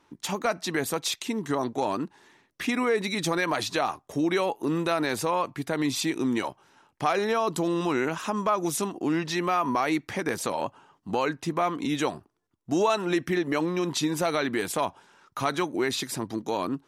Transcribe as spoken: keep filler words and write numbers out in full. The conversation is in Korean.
처갓집에서 치킨 교환권, 피로해지기 전에 마시자 고려 은단에서 비타민C 음료, 반려동물 함박웃음 울지마 마이팻에서 멀티밤 이 종, 무한 리필 명륜 진사갈비에서 가족 외식 상품권,